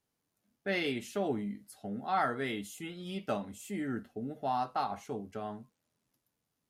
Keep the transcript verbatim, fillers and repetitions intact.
被授予从二位勋一等旭日同花大绶章。